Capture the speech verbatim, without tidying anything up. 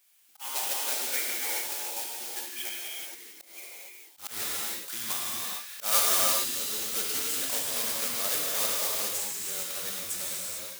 aber auch darüber hinaus auch so wissenschaftliche Forschung. Ah ja, prima. Da bin ich, also unser Team ist ja auch noch mit dabei, gerade auch jetzt in der Pandemiezeit.